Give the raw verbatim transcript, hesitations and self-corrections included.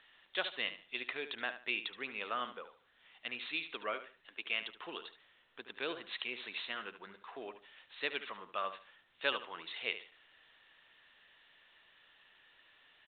Just then, it occurred to Map B to ring the alarm bell, and he seized the rope and began to pull it, but the bell had scarcely sounded when the cord, severed from above, fell upon his head.